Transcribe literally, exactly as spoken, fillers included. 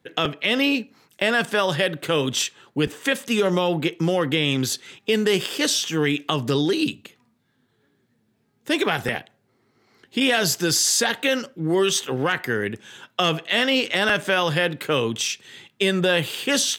of any N F L head coach with fifty or more, more games in the history of the league. Think about that. He has the second worst record of any N F L head coach in the history